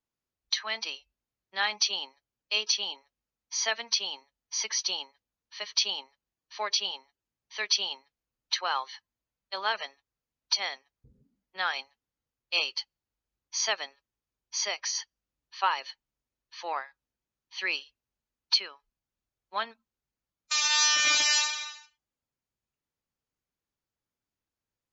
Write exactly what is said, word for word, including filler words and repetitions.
twenty, nineteen, eighteen, seventeen, sixteen, fifteen, fourteen, thirteen, twelve, eleven, ten, nine, eight, seven, six, five, four, three, two, one.